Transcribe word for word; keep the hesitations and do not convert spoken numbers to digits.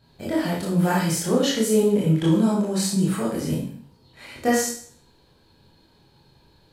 Wiederhaltung war historisch gesehen im Donaumoos nie vorgesehen. Das